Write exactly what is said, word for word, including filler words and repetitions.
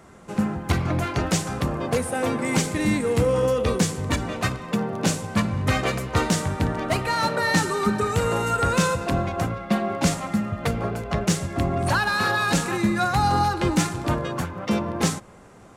Tem sangue crioulo, tem cabelo duro, sarará crioulo.